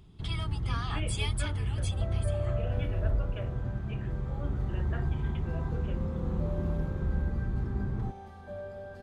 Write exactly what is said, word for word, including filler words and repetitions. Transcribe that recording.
킬로미터 지하차도로 진입하세요. Guerrier de l'Apocalypse expose la tapisserie de l'Apocalypse.